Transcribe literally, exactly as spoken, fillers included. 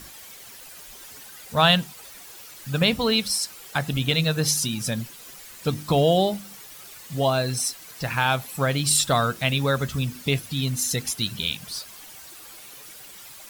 Ryan, the Maple Leafs at the beginning of this season, the goal was to have Freddie start anywhere between fifty and sixty games.